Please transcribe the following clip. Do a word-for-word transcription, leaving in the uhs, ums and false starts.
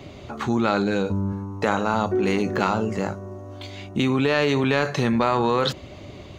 फूल आलं त्याला आपले गाल द्या. इवल्या इवल्या थेंबावर